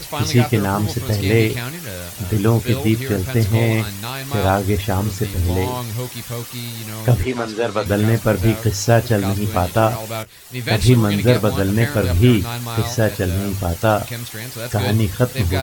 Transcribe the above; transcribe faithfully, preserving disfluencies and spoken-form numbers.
किसी के नाम से पहले दिलों के दीप जलते हैं, चिरागे शाम से पहले। कभी मंजर बदलने पर भी किस्सा चल नहीं पाता, कभी मंजर बदलने पर भी किस्सा चल नहीं पाता। कहानी खत्म हो